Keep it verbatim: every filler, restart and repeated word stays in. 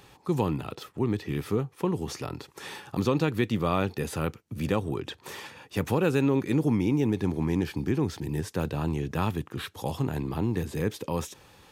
gewonnen hat, wohl mit Hilfe von Russland. Am Sonntag wird die Wahl deshalb wiederholt. Ich habe vor der Sendung in Rumänien mit dem rumänischen Bildungsminister Daniel David gesprochen, ein Mann, der selbst aus